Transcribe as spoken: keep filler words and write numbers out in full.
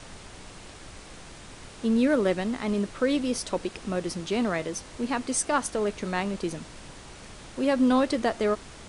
In Year eleven and in the previous topic, Motors and Generators, we have discussed electromagnetism. We have noted that there are